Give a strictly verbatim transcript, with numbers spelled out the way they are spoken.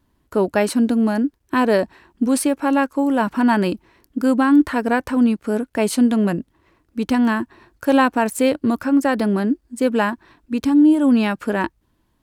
खौ गायसनदोंमोन आरो बुसेफालाखौ लाफानानै गोबां थाग्रा थावनिफोर गायसनदोंमोन। बिथाङा खोला फारसे मोखां जादोंमोन जेब्ला बिथांनि रौनियाफोरा